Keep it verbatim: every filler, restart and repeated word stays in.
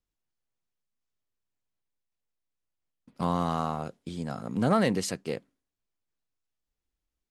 ああ、いいな。ななねんでしたっけ？